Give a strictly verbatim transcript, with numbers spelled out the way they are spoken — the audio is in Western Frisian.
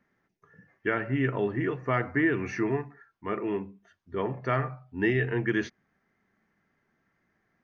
Hja hie al hiel faak bearen sjoen, mar oant dan ta nea in grissel.